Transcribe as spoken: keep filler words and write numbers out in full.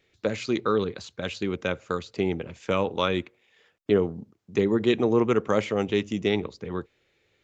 especially early, especially with that first team. And I felt like, you know, they were getting a little bit of pressure on J T Daniels. They were